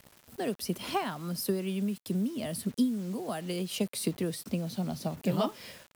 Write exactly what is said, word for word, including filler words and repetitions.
öppnar upp sitt hem så är det ju mycket mer som ingår. Det är köksutrustning och sådana saker. Va?